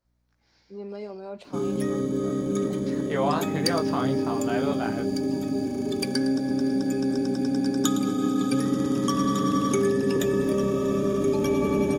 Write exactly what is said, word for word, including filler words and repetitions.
你们有没有尝一尝？有啊，肯定要尝一尝，来都来了。